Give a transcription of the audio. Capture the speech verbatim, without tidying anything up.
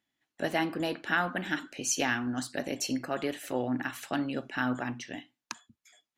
Byddai'n gwneud pawb yn hapus iawn os byddai ti'n codi'r ffôn a ffonio pawb adre.